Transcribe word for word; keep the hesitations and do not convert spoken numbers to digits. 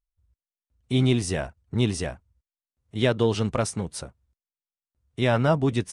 И нельзя, нельзя. Я должен проснуться. И она будет